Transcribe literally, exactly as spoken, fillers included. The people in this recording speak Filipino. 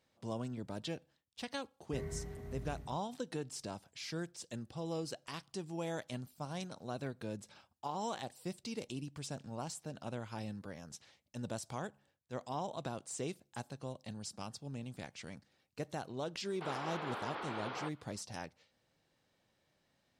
Blowing your budget? Check out Quince. They've got all the good stuff, shirts and polos, activewear, and fine leather goods, all at fifty to eighty percent less than other high-end brands. And the best part? They're all about safe, ethical, and responsible manufacturing. Get that luxury vibe without the luxury price tag.